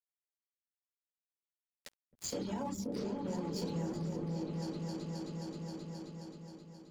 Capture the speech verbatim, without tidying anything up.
Сериал, секретные материалы.